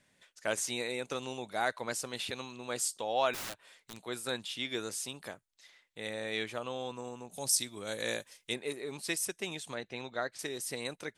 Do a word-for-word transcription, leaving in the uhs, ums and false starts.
Os caras assim entram num lugar, começam a mexer num- numa história, em coisas antigas, assim, cara. É, eu já não, não, não consigo. É, é, eu eu não sei se você tem isso, mas tem lugar que você, você entra